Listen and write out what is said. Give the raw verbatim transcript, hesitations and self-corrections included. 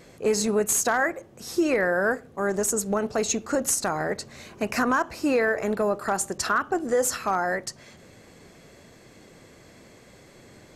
is you would start here, or this is one place you could start, and come up here and go across the top of this heart